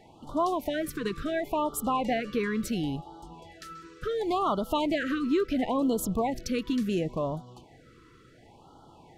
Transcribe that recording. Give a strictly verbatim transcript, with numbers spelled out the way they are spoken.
Qualifies for the Carfax buyback guarantee. Call now to find out how you can own this breathtaking vehicle.